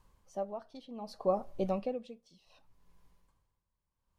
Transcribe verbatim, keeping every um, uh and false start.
Savoir qui finance quoi et dans quel objectif.